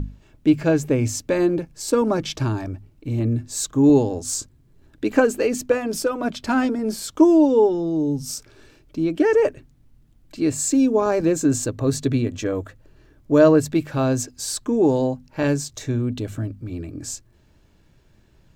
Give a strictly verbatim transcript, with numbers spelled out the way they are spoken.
Because they spend so much time in schools. Because they spend so much time in schools. Do you get it? Do you see why this is supposed to be a joke? Well, it's because school has two different meanings.